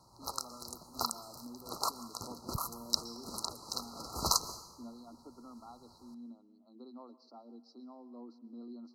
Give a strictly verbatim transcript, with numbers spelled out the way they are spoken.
Magazine and, and getting all excited, seeing all those millions